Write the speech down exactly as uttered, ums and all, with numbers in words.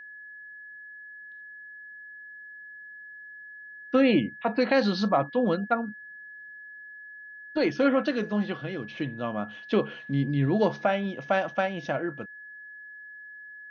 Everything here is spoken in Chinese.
对，他最开始是把中文当对，所以说这个东西就很有趣，你知道吗？就你你如果翻译翻翻译一下日本。